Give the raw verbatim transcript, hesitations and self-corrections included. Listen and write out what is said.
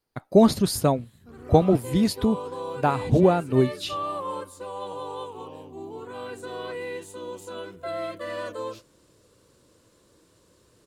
A construção, como visto da rua à noite.